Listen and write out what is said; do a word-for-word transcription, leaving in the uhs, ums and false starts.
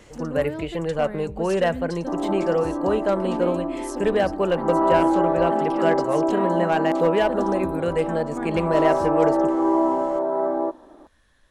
Full verification के साथ में, कोई रेफर नहीं, कुछ नहीं करोगे, कोई काम नहीं करोगे, फिर भी आपको लगभग चार सौ रुपये का फ्लिपकार्ट वाउचर मिलने वाला है। तो अभी आप लोग मेरी वीडियो देखना जिसकी लिंक मैंने आपसे वीडियो